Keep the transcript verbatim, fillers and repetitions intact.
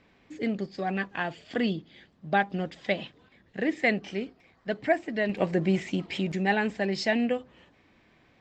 in Botswana are free but not fair. Recently, the president of the B C P, Dumelang Saleshando,